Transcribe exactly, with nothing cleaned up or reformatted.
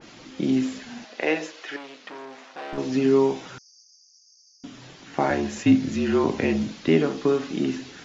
is S three two four zero five six zero and date of birth is